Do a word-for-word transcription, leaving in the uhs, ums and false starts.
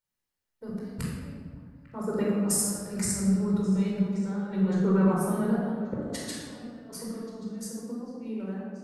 Eu tenho. Nossa, eu tenho que passar, eu tenho que saber muito bem na linguagem de programação, né? Eu sou programador, né? Você não é possível, né?